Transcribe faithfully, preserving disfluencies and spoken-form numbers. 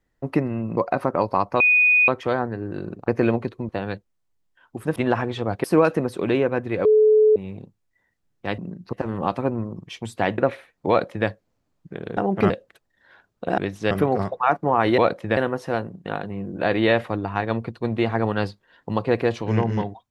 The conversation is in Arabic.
ممكن توقفك او تعطلك شويه عن الحاجات اللي ممكن تكون بتعملها، وفي نفس الوقت حاجه شبه كده، في نفس الوقت مسؤوليه بدري قوي. يعني يعني انت اعتقد مش مستعد ده في الوقت ده. لا ممكن، بالذات في فاهمك اه. مجتمعات معينة وقت ده، أنا مثلا يعني الأرياف ولا حاجة، ممكن تكون دي حاجة مناسبة. هما كده كده م- شغلهم م. موجود.